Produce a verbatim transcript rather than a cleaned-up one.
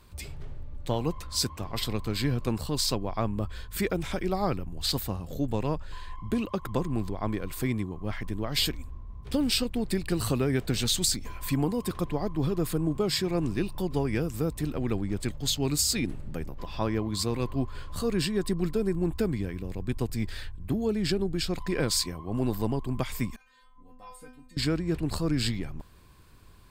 طالت ستة عشرة جهة خاصة وعامة في أنحاء العالم وصفها خبراء بالأكبر منذ عام ألفين وواحد وعشرين. تنشط تلك الخلايا التجسسية في مناطق تعد هدفا مباشرا للقضايا ذات الأولوية القصوى للصين. بين الضحايا وزارات خارجية بلدان منتمية إلى رابطة دول جنوب شرق آسيا ومنظمات بحثية وبعثات تجارية خارجية.